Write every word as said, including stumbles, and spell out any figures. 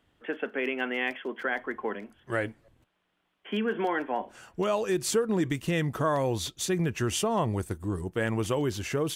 participating on the actual track recordings. Right. He was more involved. Well, it certainly became Carl's signature song with the group and was always a showstopper.